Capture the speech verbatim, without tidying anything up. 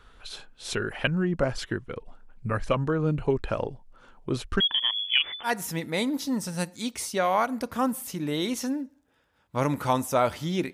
Sir Henry Baskerville, Northumberland Hotel, was pretty... Das mit Menschen schon seit x Jahren, du kannst sie lesen. Warum kannst du auch hier